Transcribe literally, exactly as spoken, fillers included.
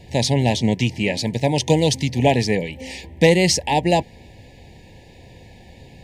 Estas son las noticias. Empezamos con los titulares de hoy. Pérez habla